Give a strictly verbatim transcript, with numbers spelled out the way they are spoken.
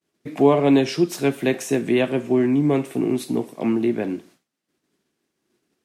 Geborene Schutzreflexe wäre wohl niemand von uns noch am Leben.